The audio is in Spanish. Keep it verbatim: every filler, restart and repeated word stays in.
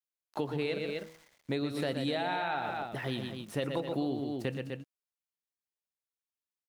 coger, me gustaría ay, ser Goku, ser